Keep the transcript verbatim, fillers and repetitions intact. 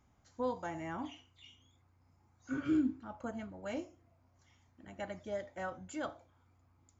full by now. I'll put him away. And I got to get out Jill.